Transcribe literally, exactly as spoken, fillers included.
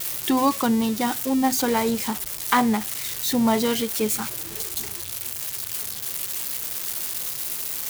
Tuvo con ella una sola hija, Ana, su mayor riqueza.